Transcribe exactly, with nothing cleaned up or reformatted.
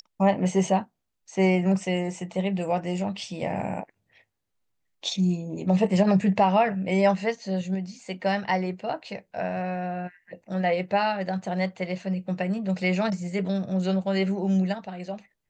Ouais, mais c'est ça. C'est donc c'est c'est terrible de voir des gens qui, heu, qui bah, en fait, les gens n'ont plus de parole et en fait, heu, je me dis: «C'est quand même à l'époque, heu, on n'avait pas d'internet, téléphone et compagnie», donc les gens, ils se disaient: «Bon, on se donne rendez-vous au moulin», par exemple.